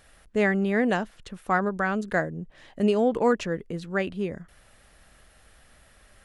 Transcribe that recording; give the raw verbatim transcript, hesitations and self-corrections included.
They are near enough to Farmer Brown's garden, and the old orchard is right here.